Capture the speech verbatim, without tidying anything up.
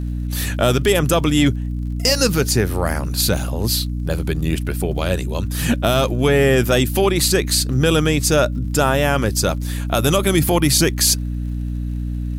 Uh, the B M W innovative round cells, never been used before by anyone, uh, with a forty-six millimeter diameter. Uh, they're not going to be forty-six